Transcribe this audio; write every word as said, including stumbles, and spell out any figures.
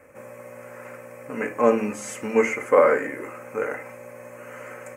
Let me unsmushify you there.